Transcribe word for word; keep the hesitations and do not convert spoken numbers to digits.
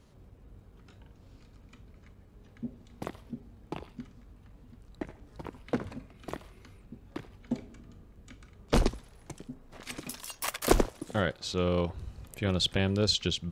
Alright, so if you want to spam this, just